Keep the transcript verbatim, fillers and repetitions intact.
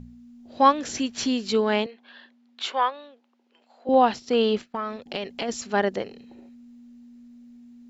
Huang Shiqi-Juen, Chuang Hua Se-Fang, and S. Varadhan.